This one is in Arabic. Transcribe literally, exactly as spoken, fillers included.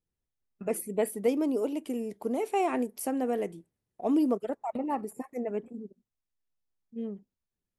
بس بس دايما يقول لك الكنافه يعني سمنه بلدي. عمري ما جربت اعملها بالسمن النباتي ده. مم.